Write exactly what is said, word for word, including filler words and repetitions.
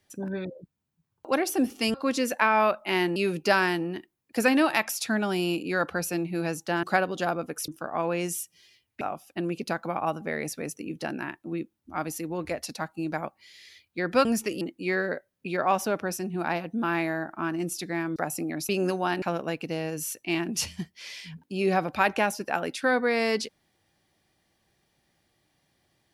Mm-hmm. What are some things which is out and you've done? Because I know externally you're a person who has done an incredible job of exp- for always yourself. And we could talk about all the various ways that you've done that. We obviously will get to talking about your books that you, you're You're also a person who I admire on Instagram, expressing your, being the one, tell it like it is. And you have a podcast with Ali Trowbridge.